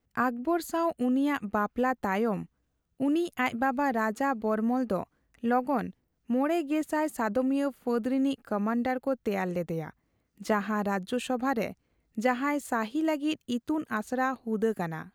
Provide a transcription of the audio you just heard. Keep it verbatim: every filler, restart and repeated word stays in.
ᱟᱠᱵᱚᱨ ᱥᱟᱣ ᱩᱱᱤᱭᱟᱜ ᱵᱟᱯᱞᱟ ᱛᱟᱭᱚᱢ, ᱩᱱᱤ ᱟᱡ ᱵᱟᱵᱟ ᱨᱟᱡᱟ ᱵᱚᱨᱢᱚᱞ ᱫᱚ ᱞᱚᱜᱚᱱ ᱢᱚᱲᱮ ᱜᱮᱥᱟᱭ ᱥᱟᱫᱚᱢᱤᱭᱟᱹ ᱯᱷᱟᱹᱫᱽ ᱨᱤᱱᱤᱡ ᱠᱚᱢᱟᱱᱰᱟᱨ ᱠᱚ ᱛᱮᱭᱟᱨ ᱞᱮᱫᱮᱭᱟ, ᱡᱟᱦᱟ ᱨᱟᱡᱽᱡᱚᱥᱚᱵᱷᱟ ᱨᱮ ᱡᱟᱦᱟᱭ ᱥᱟᱹᱦᱤ ᱞᱟᱹᱜᱤᱫ ᱤᱛᱩᱱ ᱟᱥᱲᱟ ᱦᱩᱫᱟᱹ ᱠᱟᱱᱟ ᱾